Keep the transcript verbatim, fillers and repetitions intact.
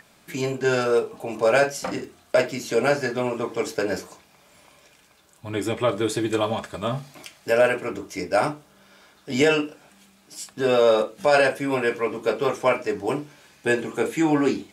fiind cumpărați, achiziționați de domnul doctor Stănescu. Un exemplar deosebit de la matcă, da? De la reproducție, da. El uh, pare a fi un reproducător foarte bun, pentru că fiul lui